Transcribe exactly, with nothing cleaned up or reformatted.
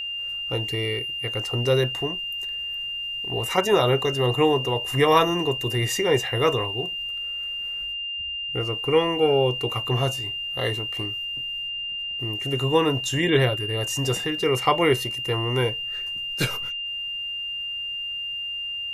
아니면 되게 약간 전자제품 뭐 사지는 않을 거지만 그런 것도 막 구경하는 것도 되게 시간이 잘 가더라고. 그래서 그런 것도 가끔 하지, 아이쇼핑. 음, 근데 그거는 주의를 해야 돼. 내가 진짜 실제로 사버릴 수 있기 때문에